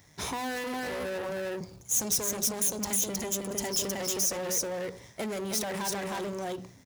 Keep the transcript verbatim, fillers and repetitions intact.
hard or some sort of muscle tension, tension, tension of any sort, and then you start having, having like